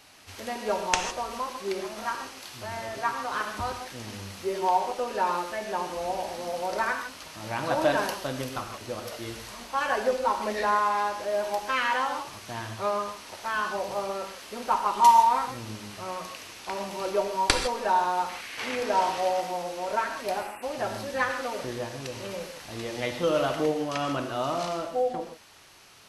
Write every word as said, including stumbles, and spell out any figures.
cho nên dòng họ của tôi mất gì ăn rắn rắn nó ăn hết. Vì họ của tôi là tên là họ họ rắn. Rắn là tên là, tên dân tộc rồi gì? Không có là dân tộc mình là họ Ca đó. Họ Ca. Ờ, họ Ca họ uh, dân tộc là Ho á. Ờ, còn họ dòng họ của tôi là như là họ họ, họ rắn vậy, phối đậm suối rắn luôn. Suối rắn luôn. Ừ. À, ngày xưa là buôn mình ở buôn.